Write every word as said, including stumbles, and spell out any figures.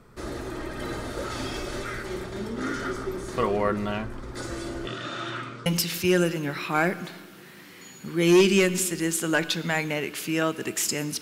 Put a ward in there. And to feel it in your heart, radiance that is the electromagnetic field that extends